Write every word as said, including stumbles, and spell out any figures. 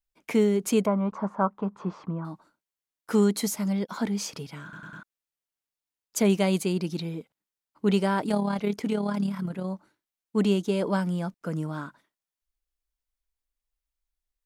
그 제단을 쳐서 깨치시며 그 주상을 헐으시리라. 저희가 이제 이르기를 우리가 여호와를 두려워하니 함으로 우리에게 왕이 없거니와